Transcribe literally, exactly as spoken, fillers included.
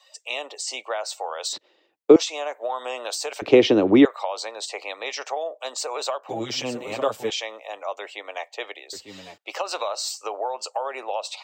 and seagrass forests. Oceanic warming, acidification that we are causing is taking a major toll, and so is our pollution and our fishing and other human activities. Because of us, the world's already lost